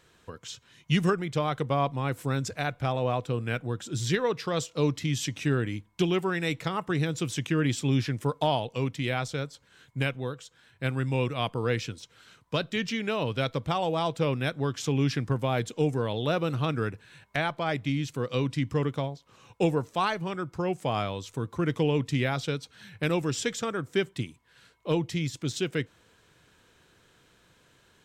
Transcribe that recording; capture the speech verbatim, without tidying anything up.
You've heard me talk about my friends at Palo Alto Networks, Zero Trust O T Security, delivering a comprehensive security solution for all O T assets, networks, and remote operations. But did you know that the Palo Alto Networks solution provides over eleven hundred app I Ds for O T protocols, over five hundred profiles for critical O T assets, and over six hundred fifty O T-specific